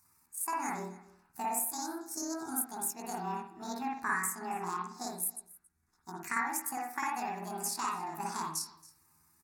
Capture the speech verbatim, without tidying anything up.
Suddenly, those same keen instincts within her made her pause in her mad haste, and cower still farther within the shadow of the hedge.